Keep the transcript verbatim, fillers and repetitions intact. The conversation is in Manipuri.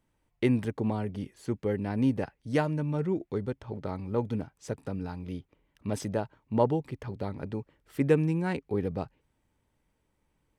ꯏꯟꯗ꯭ꯔꯀꯨꯃꯥꯔꯒꯤ ꯁꯨꯄꯔ ꯅꯥꯅꯤꯗ ꯌꯥꯝꯅ ꯃꯔꯨ ꯑꯣꯏꯕ ꯊꯧꯗꯥꯡ ꯂꯧꯗꯨꯅ ꯁꯛꯇꯝ ꯂꯥꯡꯂꯤ꯫ ꯃꯁꯤꯗ ꯃꯕꯣꯛꯀꯤ ꯊꯧꯗꯥꯡ ꯑꯗꯨ ꯐꯤꯗꯝꯅꯤꯉꯥꯏ ꯑꯣꯏꯔꯕ